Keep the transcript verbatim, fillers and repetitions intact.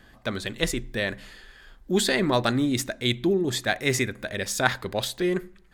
tämmöisen esitteen. Useimmalta niistä ei tullut sitä esitettä edes sähköpostiin,